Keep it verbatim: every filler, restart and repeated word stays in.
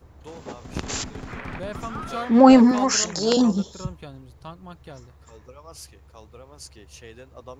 Beyefendi uçağım. Muymuş geni. Kaldıralım kendimizi. Tank mak geldi. Kaldıramaz ki. Kaldıramaz ki. Şeyden adam